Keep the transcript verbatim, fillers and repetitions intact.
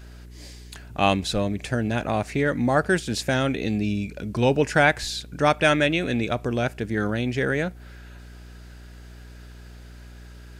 Um, so let me turn that off here. Markers is found in the Global Tracks drop-down menu in the upper left of your arrange area.